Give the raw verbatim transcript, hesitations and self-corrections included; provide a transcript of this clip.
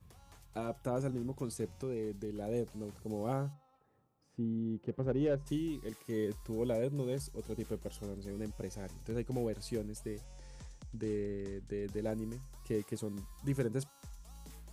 adaptadas al mismo concepto de, de la Death Note, como va, si, ¿qué pasaría si el que tuvo la Death Note es otro tipo de persona, no sé, un empresario? Entonces hay como versiones de, de, de, del anime que, que son diferentes